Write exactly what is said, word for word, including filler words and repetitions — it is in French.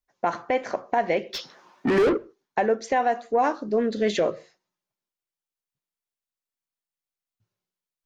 par Petr Pavěk le à l'observatoire d'Ondřejov.